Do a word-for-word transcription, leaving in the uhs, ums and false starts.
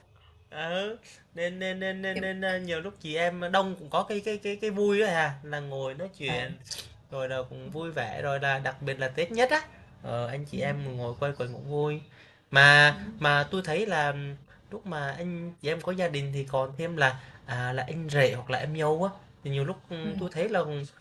Ừ, nên nên nên nên, Em nên ờ, nhiều lúc chị em đông cũng có cái cái cái cái vui đó à, là ngồi nói à, chuyện rồi là cũng vui vẻ, rồi là đặc biệt là Tết nhất á, ờ, anh chị em ngồi quây quần cũng vui. Mà mà tôi thấy là lúc mà anh chị em có gia đình thì còn thêm là à, là anh rể hoặc là em dâu á, thì nhiều lúc ừ, tôi thấy là